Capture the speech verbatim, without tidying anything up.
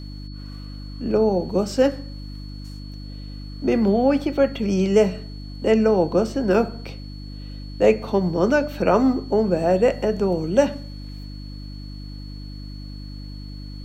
Lågåse. Vi må ikke fortvile, det lågåse nok. De kommer nok fram om været er dårlig.